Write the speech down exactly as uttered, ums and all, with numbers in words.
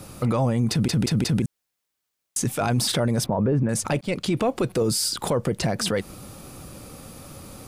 are going to be to be to be to be. If I'm starting a small business, I can't keep up with those corporate texts, right?